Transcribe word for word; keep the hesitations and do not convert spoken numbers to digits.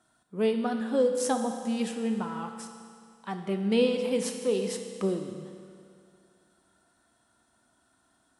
Raymond heard some of these remarks, and they made his face burn.